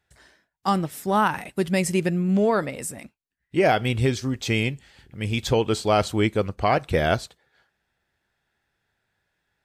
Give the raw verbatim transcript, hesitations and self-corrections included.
on the fly, which makes it even more amazing. Yeah, I mean, his routine, I mean, he told us last week on the podcast,